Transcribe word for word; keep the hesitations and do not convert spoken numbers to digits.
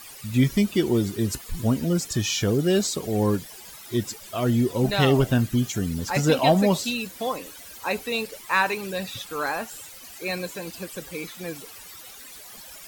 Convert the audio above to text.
do you think it was it's pointless to show this, or it's are you okay no. with them featuring this? Because it almost a key point. I think adding the stress and this anticipation is